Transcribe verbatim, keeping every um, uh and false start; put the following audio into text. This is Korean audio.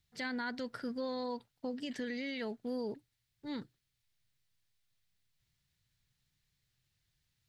진짜 나도 그거 거기 들리려고. 응.